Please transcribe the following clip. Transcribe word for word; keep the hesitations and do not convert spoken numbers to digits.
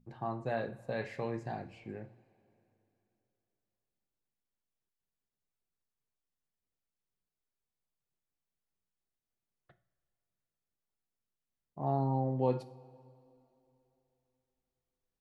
汤再再收一下汁。嗯，我